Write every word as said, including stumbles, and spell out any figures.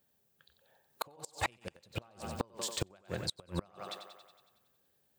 Coarse paper that applies bolt to weapons when rubbed.